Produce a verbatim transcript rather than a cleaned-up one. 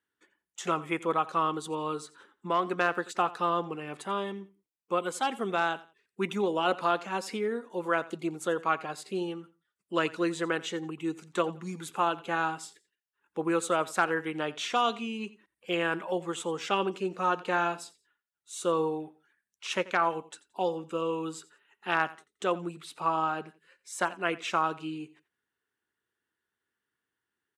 Toonami Faithful dot com, as well as Manga Mavericks dot com when I have time. But aside from that, we do a lot of podcasts here over at the Demon Slayer podcast team. Like Laser mentioned, we do the Dumb Weebs podcast, but we also have Saturday Night Shoggy and Oversoul Shaman King podcast. So check out all of those at Dumb Weebs Pod, Sat Night Shoggy,